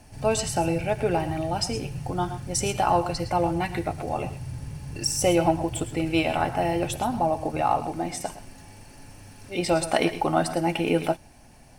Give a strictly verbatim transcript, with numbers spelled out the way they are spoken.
Toisessa oli röpyläinen lasi-ikkuna ja siitä aukesi talon näkyvä puoli. Se, johon kutsuttiin vieraita ja josta on valokuvia albumeissa. Isoista ikkunoista näki ilta